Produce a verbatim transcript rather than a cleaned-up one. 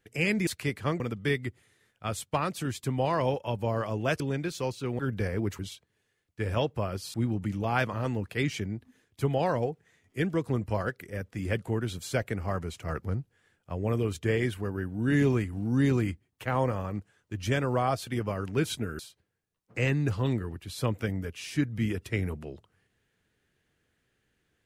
Andy's Kick Hung, one of the big uh, sponsors tomorrow of our uh, Let's Lindis, also Winter Day, which was to help us. We will be live on location tomorrow in Brooklyn Park at the headquarters of Second Harvest Heartland. Uh, one of those days where we really, really count on the generosity of our listeners. End hunger, which is something that should be attainable.